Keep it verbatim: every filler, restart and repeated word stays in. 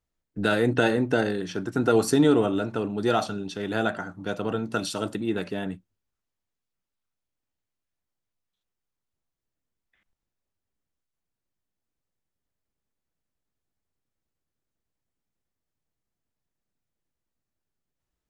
ده انت انت شديت انت والسينيور، ولا انت والمدير عشان شايلها لك باعتبار ان انت اللي اشتغلت بايدك يعني؟